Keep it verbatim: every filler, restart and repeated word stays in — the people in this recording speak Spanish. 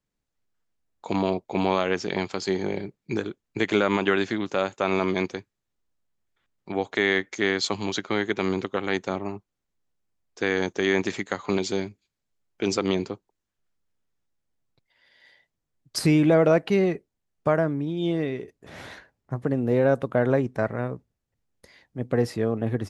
cómo, cómo dar ese énfasis de, del- de que la mayor dificultad está en la mente. Vos que, que sos músico y que también tocas la guitarra, te, te identificas con ese pensamiento. Sí, la verdad que para mí eh, aprender a tocar la guitarra me pareció un ejercicio